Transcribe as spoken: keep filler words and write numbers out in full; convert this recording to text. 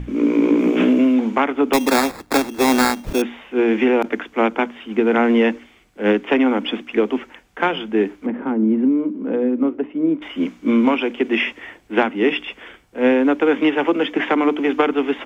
Bardzo dobra, sprawdzona przez wiele lat eksploatacji, generalnie ceniona przez pilotów. Każdy mechanizm no, z definicji może kiedyś zawieść, natomiast niezawodność tych samolotów jest bardzo wysoka.